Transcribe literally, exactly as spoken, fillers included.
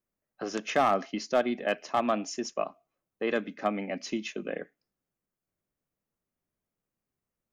As a child he studied at Taman Siswa, later becoming a teacher there.